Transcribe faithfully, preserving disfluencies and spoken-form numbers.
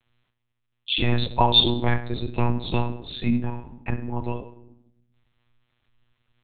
She has also worked as a dancer, singer and model.